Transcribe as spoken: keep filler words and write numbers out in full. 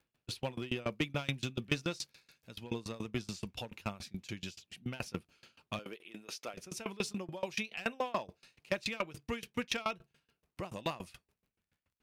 just one of the uh, big names in the business, as well as uh, the business of podcasting too, just massive over in the States. Let's have a listen to Welshie and Lyle catching up with Bruce Pritchard, Brother Love.